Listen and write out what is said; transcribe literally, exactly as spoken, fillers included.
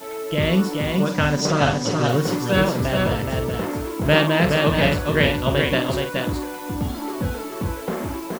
Gangs? Gangs? What kind of style? Kind of style? Realistic style? Mad Max. Mad Max? Okay, okay, I'll make that, I'll make that.